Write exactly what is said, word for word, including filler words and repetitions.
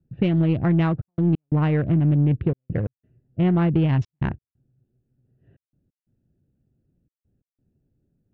family are now calling me a liar and a manipulator. Am I the asshat?